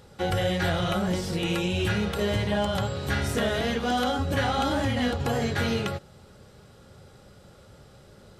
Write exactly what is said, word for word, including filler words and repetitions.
सर्व प्राणपते